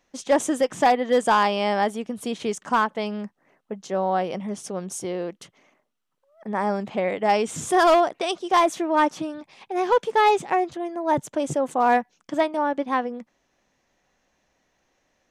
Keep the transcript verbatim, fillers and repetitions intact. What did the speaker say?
is just as excited as I am. As you can see, she's clapping with joy in her swimsuit. An island paradise. So thank you guys for watching, and I hope you guys are enjoying the Let's Play so far, because I know I've been having